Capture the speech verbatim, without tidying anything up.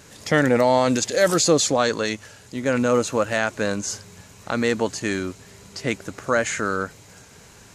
turning it on just ever so slightly, you're going to notice what happens. I'm able to take the pressure